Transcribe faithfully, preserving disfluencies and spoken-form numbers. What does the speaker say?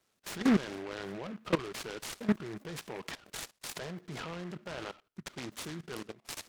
Three men wearing white polo shirts and green baseball caps stand behind a banner between two buildings.